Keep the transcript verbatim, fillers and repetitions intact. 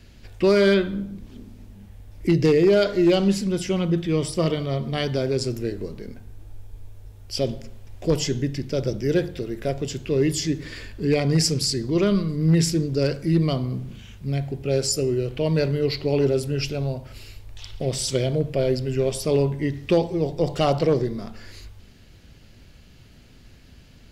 To je ideja i ja mislim da će ona biti ostvarena najdalje za dve godine. Sad, ko će biti tada direktor i kako će to ići, ja nisam siguran. Mislim da imam neku predstavu i o tome, jer mi u školi razmišljamo o svemu, pa između ostalog i to o kadrovima.